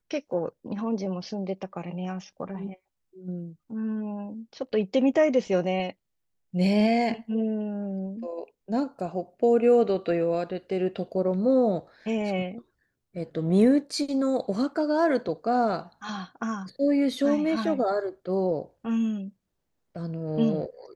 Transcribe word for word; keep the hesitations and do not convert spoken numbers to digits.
結構日本人も住んでたからね、あそこらうん。辺。うん。うん、ちょっと行ってみたいですよね。ねうえ。ん、そうなんか北方領土と言われてるところも、えそのえ、えっと、身内のお墓があるとか、あ、あ、そういう証明はいはい。書があると、うん、あの、うん。